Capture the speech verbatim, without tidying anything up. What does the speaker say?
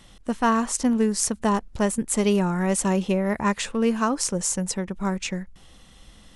The fast and loose of that pleasant city are, as I hear, actually houseless since her departure.